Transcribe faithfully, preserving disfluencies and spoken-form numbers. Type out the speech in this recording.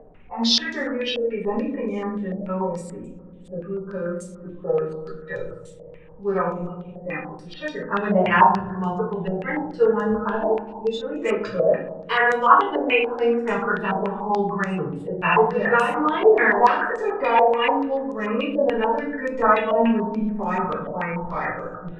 And sugar usually is anything end in O or C. So glucose, glucose, fructose would all be examples of sugar. And when they add multiple different to one product, usually they could. And a lot of them make things now, for example, whole grains. Is that a good yes. guideline? Or that's a good guideline, whole grains. And another good guideline would be fiber, fine fiber.